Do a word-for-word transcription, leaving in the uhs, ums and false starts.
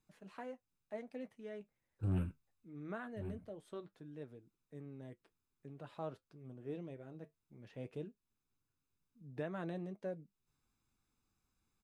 في الحياة ايا كانت هي ايه. تمام. معنى ان انت تمام. وصلت الليفل انك انتحرت من غير ما يبقى عندك مشاكل، ده معناه ان انت